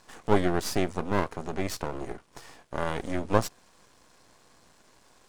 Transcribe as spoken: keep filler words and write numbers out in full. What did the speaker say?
or you receive the mark of the beast on you. Uh, you must